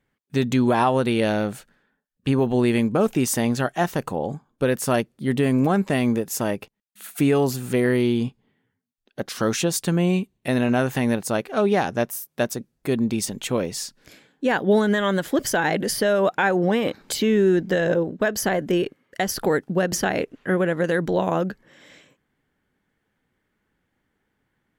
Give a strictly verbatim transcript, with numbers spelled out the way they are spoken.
the duality of people believing both these things are ethical, but it's like you're doing one thing that's like feels very atrocious to me, and then another thing that it's like, oh yeah, that's that's a good and decent choice. Yeah, well, and then on the flip side, so I went to the website, the Escort website or whatever, their blog.